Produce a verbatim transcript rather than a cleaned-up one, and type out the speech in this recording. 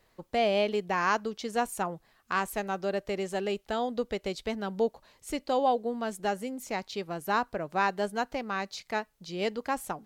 O P L da adultização. A senadora Tereza Leitão, do P T de Pernambuco, citou algumas das iniciativas aprovadas na temática de educação.